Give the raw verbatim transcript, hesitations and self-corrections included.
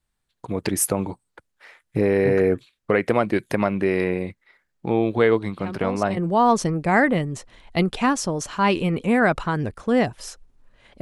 como Tristongo. Ok. Eh, por ahí te mandé, te mandé un juego que encontré Temples online. and walls and gardens, and castles high in air upon the cliffs.